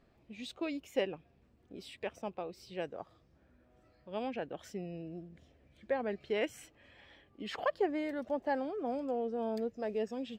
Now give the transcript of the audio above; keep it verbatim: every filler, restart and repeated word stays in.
jusqu'au X L. Il est super sympa aussi, j'adore. Vraiment, j'adore. C'est une super belle pièce. Et je crois qu'il y avait le pantalon, non, dans un autre magasin que j'ai